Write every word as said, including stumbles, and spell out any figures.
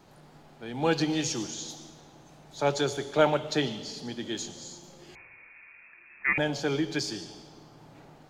the emerging issues such as the climate change mitigations, financial literacy,